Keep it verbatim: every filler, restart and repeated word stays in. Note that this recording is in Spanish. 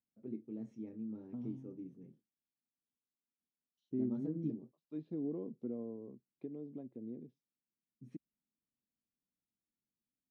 película así animada que hizo Ah, Disney. La más según yo, antigua. no estoy seguro, pero ¿qué no es Blancanieves? Sí,